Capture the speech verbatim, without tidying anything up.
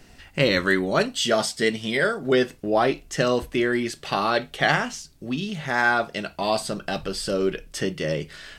Hey everyone, Justin here with Whitetail Theories Podcast. We have an awesome episode today.